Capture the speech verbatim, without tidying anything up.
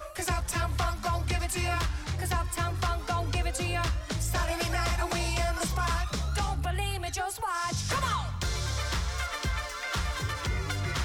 Cause Uptown Funk gon' give it to ya. Cause Uptown Funk gon' give it to ya. Saturday night and we in the spot. Don't believe me, just watch. Come on.